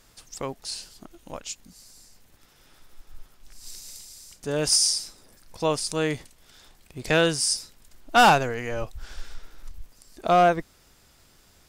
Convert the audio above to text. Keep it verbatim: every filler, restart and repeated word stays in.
folks, watch this closely because ah, there we go. Uh, the